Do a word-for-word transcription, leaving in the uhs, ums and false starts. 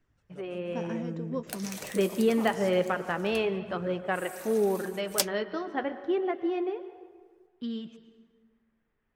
But I had to de, work for my de trade, of tiendas de course. departamentos, de Carrefour, de, bueno, de todo, saber quién la tiene y